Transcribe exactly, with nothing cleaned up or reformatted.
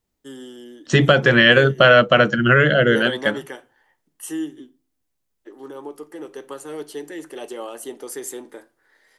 y, Sí, y para como tener, que para, para tener mejor de aerodinámica, ¿no? aerodinámica. Sí, una moto que no te pasa de ochenta y es que la llevaba a ciento sesenta.